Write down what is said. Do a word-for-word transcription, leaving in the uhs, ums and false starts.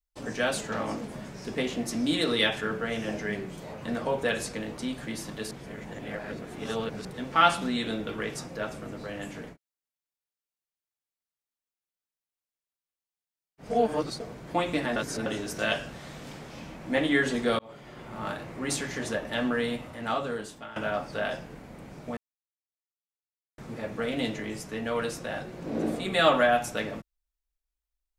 progesterone to patients immediately after a brain injury in the hope that it's going to decrease the dispersion in areas of fetal and possibly even the rates of death from the brain injury. The point behind that study is that many years ago, uh, researchers at Emory and others found out that when who had brain injuries, they noticed that the female rats that got